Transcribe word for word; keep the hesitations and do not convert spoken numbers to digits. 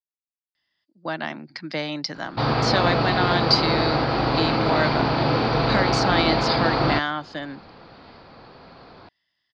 what I'm conveying to them. So I went on to be more of a hard science, hard math, and